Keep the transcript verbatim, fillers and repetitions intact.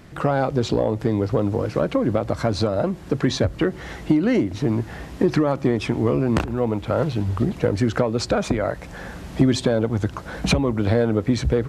cry out this long thing with one voice. Well, I told you about the Chazan, the preceptor. He leads in, in throughout the ancient world, in, in Roman times and Greek times. He was called the Stasiarch. He would stand up with a, someone would hand him a piece of paper